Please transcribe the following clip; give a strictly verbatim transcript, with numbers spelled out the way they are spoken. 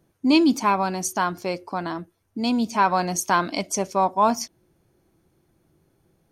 نمی توانستم فکر کنم. نمی توانستم اتفاقات